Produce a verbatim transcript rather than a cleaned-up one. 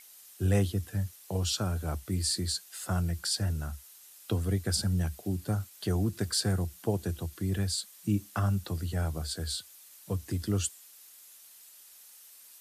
Λέγεται όσα αγαπήσεις θα είναι ξένα. Το βρήκα σε μια κούτα και ούτε ξέρω πότε το πήρες ή αν το διάβασες. Ο τίτλος